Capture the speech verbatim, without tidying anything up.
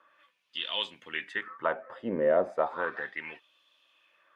Die Außenpolitik bleibt primär Sache der Demokratie.